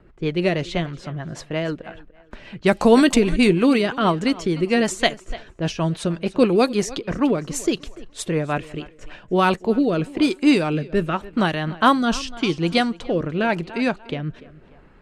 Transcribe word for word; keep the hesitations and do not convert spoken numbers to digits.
tidigare känd som hennes föräldrar. Jag kommer till hyllor jag aldrig tidigare sett, där sånt som ekologisk rågsikt strövar fritt och alkoholfri öl bevattnar en annars tydligen torrlagd öken.